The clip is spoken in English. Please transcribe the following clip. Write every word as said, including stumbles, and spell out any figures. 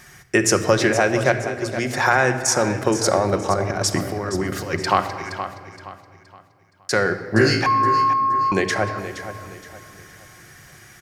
It's a pleasure to have you, Captain, because we've had some folks on the podcast before. We've like talked, talked, talked, talked, talked. Start really, really, and they try to, they try to.